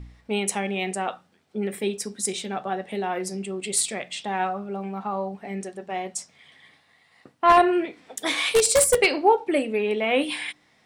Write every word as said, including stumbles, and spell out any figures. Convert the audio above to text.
me and Tony end up in the fetal position up by the pillows, and George is stretched out along the whole end of the bed. Um, he's just a bit wobbly, really.